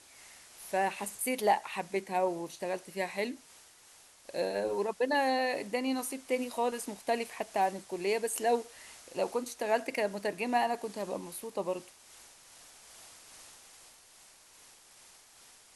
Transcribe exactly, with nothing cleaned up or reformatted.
فحسيت لأ حبيتها واشتغلت فيها حلو، آآ وربنا ادّاني نصيب تاني خالص مختلف حتى عن الكلية، بس لو لو كنت اشتغلت كمترجمة أنا كنت هابقى مبسوطة برضه.